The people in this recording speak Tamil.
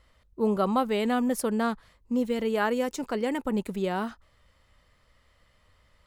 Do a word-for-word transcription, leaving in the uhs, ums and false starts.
உங்கம்மா வேணாம்னு சொன்னா, நீ வேற யாரையாச்சும் கல்யாணம் பண்ணிக்குவியா?